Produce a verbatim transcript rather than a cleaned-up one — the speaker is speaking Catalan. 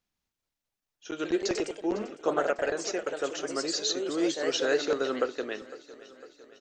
S'utilitza aquest punt com a referència perquè el submarí se situï i procedeixi al desembarcament.